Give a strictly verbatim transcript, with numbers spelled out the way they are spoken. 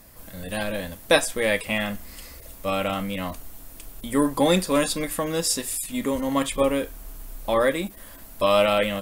and the data in the best way I can. But um, you know, you're going to learn something from this if you don't know much about it already. But uh, you know,